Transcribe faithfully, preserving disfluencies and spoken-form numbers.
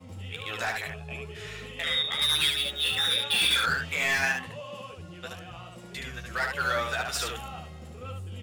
you know, that kind of thing. And do the director of episode